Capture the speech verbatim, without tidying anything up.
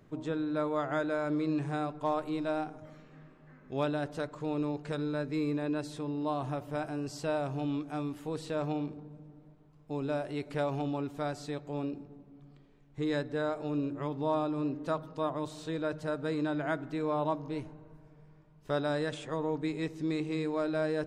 جل وعلا منها قائلا: ولا تكونوا كالذين نسوا الله فأنساهم أنفسهم أولئك هم الفاسقون. هي داء عضال تقطع الصلة بين العبد وربه، فلا يشعر بإثمه ولا